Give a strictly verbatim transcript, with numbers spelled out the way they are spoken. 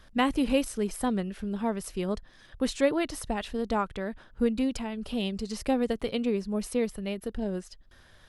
Matthew, hastily summoned from the harvest field, was straightway dispatched for the doctor, who in due time came to discover that the injury was more serious than they had supposed.